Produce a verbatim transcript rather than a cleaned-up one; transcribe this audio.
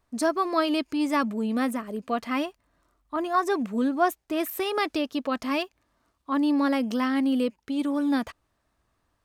जब मैले पिज्जा भुइँमा झारीपठाएँ अनि अझ भुलवश् त्यसैमा टेकिपठाएँ अनि मलाई ग्लानीले पिरोल्न थाल्यो।